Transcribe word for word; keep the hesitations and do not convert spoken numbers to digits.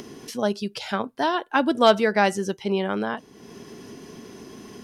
like you count that? I would love your guys' opinion on that.